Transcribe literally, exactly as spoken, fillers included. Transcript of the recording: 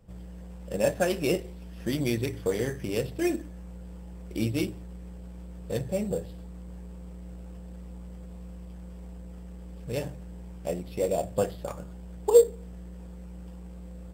And that's how you get free music for your P S three. Easy and painless. So yeah, as you can see, I got a bunch of songs. Woo!